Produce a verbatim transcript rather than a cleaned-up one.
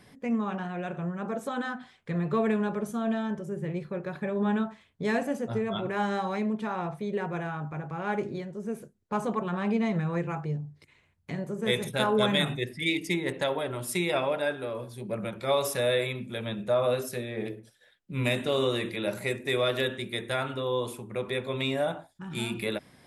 tengo ganas de hablar con una persona, que me cobre una persona, entonces elijo el cajero humano y a veces estoy Ajá. apurada o hay mucha fila para, para pagar y entonces paso por la máquina y me voy rápido. Entonces está bueno. Exactamente, sí, sí, está bueno. Sí, ahora en los supermercados se ha implementado ese método de que la gente vaya etiquetando su propia comida y Ajá. que